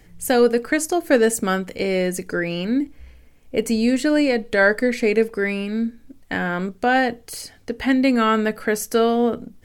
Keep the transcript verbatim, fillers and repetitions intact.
So the crystal for this month is green. It's usually a darker shade of green, um, but depending on the crystal,